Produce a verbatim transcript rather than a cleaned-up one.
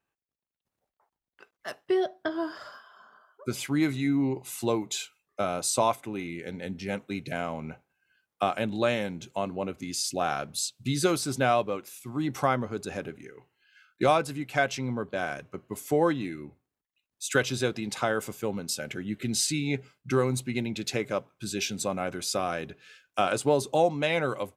The three of you float uh, softly and, and gently down uh, and land on one of these slabs. Bezos is now about three primer hoods ahead of you. The odds of you catching him are bad, but before you stretches out the entire fulfillment center. You can see drones beginning to take up positions on either side, uh, as well as all manner of